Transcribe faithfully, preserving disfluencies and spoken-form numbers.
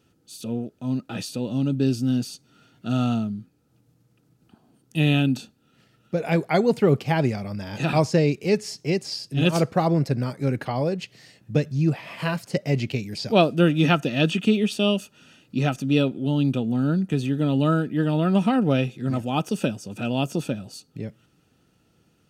Still own, I still own a business. Um, and, but I, I will throw a caveat on that. Yeah. I'll say it's, it's and not it's, a problem to not go to college, but you have to educate yourself. Well, there, you have to educate yourself. You have to be willing to learn, because you're going to learn, you're going to learn the hard way. You're going to have lots of fails. I've had lots of fails. Yep.